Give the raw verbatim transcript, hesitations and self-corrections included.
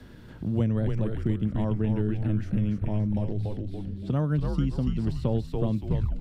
when we're actually like creating our renders and training our models. So now we're going to see some of the results from